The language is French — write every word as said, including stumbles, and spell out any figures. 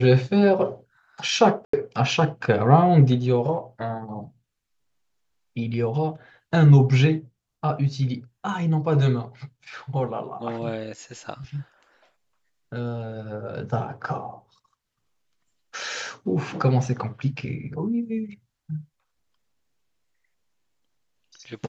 Je vais faire chaque, à chaque round, il y aura un, il y aura un objet à utiliser. Ah, ils n'ont pas de main. Oh là là. Ouais, c'est ça. Euh, d'accord. Ouf, comment c'est compliqué. Oui, oui, oui. Le